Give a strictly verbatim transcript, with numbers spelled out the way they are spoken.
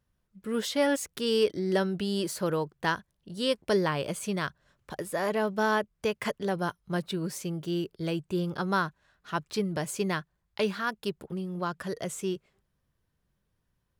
ꯕ꯭ꯔꯨꯁꯦꯜꯁꯀꯤ ꯂꯝꯕꯤ ꯁꯣꯔꯣꯛꯇ ꯌꯦꯛꯄ ꯂꯥꯏ ꯑꯁꯤꯅ ꯐꯖꯔꯕ ꯇꯦꯛꯈꯠꯂꯕ ꯃꯆꯨꯁꯤꯡꯒꯤ ꯂꯩꯇꯦꯡ ꯑꯃ ꯍꯥꯞꯆꯤꯟꯕ ꯑꯁꯤꯅ ꯑꯩꯍꯥꯛꯀꯤ ꯄꯨꯛꯅꯤꯡ ꯋꯥꯈꯜ ꯑꯁꯤ